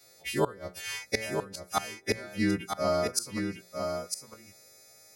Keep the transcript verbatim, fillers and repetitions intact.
Peoria, and I interviewed uh, interviewed uh, somebody